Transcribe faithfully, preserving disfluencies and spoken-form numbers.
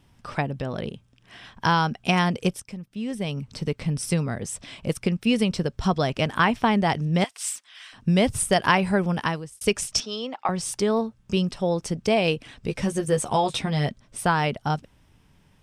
credibility. Um, and it's confusing to the consumers. It's confusing to the public. And I find that myths, myths that I heard when I was sixteen are still being told today because of this alternate side of